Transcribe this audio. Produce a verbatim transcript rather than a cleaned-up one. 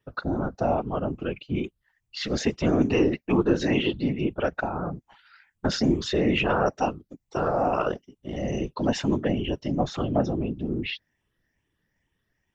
bacana, tá morando por aqui. Se você tem um de- o desejo de vir para cá, assim, você já tá, tá é, começando bem, já tem noções mais ou menos